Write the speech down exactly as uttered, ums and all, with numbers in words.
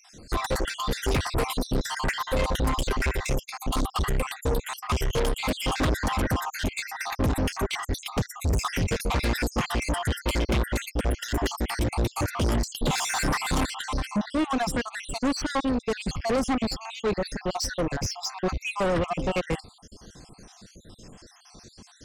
Buenas tardes,